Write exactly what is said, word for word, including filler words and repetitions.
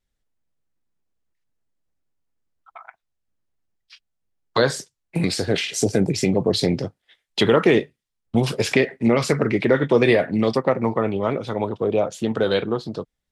Pues un sesenta y cinco por ciento. Yo creo que, uf, es que no lo sé porque creo que podría no tocar nunca un animal, o sea, como que podría siempre verlo sin tocar.